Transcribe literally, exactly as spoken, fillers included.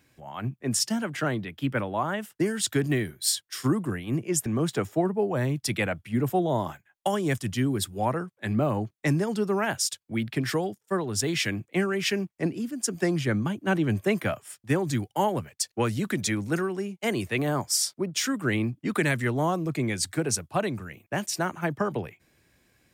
on, instead of trying to keep it alive, there's good news. TruGreen is the most affordable way to get a beautiful lawn. All you have to do is water and mow, and they'll do the rest. Weed control, fertilization, aeration, and even some things you might not even think of. They'll do all of it, while you can do literally anything else. With TruGreen, you can have your lawn looking as good as a putting green. That's not hyperbole.